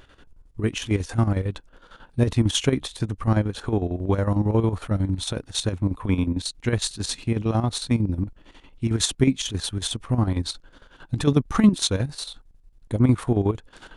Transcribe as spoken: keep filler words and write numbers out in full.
richly attired, led him straight to the private hall, where on royal thrones sat the seven queens, dressed as he had last seen them. He was speechless with surprise, until the princess, coming forward,